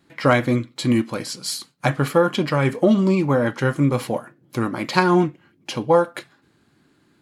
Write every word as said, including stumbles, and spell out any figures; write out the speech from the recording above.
driving to new places. I prefer to drive only where I've driven before, through my town, to work.